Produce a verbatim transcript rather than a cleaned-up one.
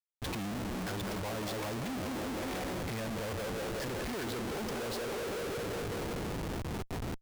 has been advised by me. And uh, it appears that both of us